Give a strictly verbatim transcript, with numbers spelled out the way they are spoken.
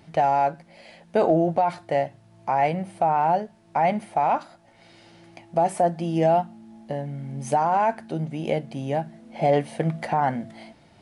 Tag beobachte einfach, einfach was er dir ähm, sagt und wie er dir helfen kann.